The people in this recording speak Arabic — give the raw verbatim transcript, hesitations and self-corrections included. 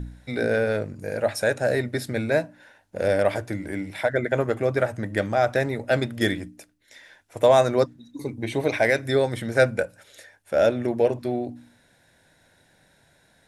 آه، راح ساعتها قايل بسم الله. آه، راحت ال- الحاجه اللي كانوا بياكلوها دي راحت متجمعه تاني وقامت جريت. فطبعا الواد بيشوف بيشوف الحاجات دي هو مش مصدق. فقال له برضو